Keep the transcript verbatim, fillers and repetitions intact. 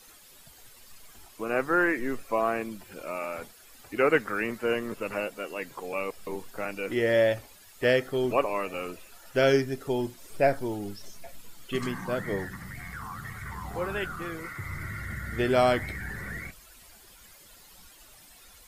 Whenever you find, uh, you know the green things that ha that like glow, kind of? Yeah, they're called... What are those? Those are called Sevils. Jimmy Seville. What do they do? They like...